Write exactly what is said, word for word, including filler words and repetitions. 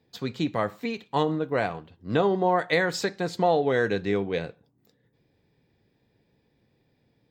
we keep our feet on the ground. No more air sickness malware to deal with.